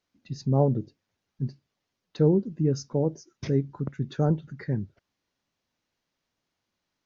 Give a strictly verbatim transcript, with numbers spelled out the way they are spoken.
dismounted, and told the escorts they could return to the camp.